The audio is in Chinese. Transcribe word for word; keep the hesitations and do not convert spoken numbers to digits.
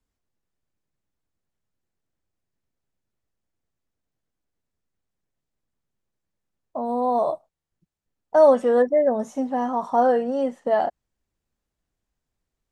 哦，哎，我觉得这种兴趣爱好好有意思呀。